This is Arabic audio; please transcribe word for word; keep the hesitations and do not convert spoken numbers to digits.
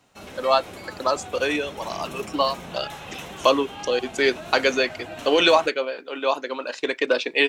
الواحد كلاس طاقية وأنا هنطلع فالو طاقيتين حاجة زي كده. طب قول لي واحدة كمان، قول لي واحدة كمان أخيرة كده عشان إيه